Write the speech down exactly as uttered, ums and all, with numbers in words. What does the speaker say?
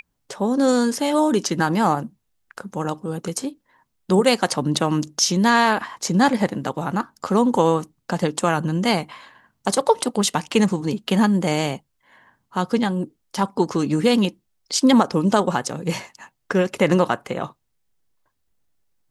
저는 세월이 지나면 그 뭐라고 해야 되지? 노래가 점점 진화, 진화를 해야 된다고 하나? 그런 거가 될 줄 알았는데, 아, 조금 조금씩 바뀌는 부분이 있긴 한데, 아, 그냥 자꾸 그 유행이 십 년만 돈다고 하죠. 예. 그렇게 되는 것 같아요.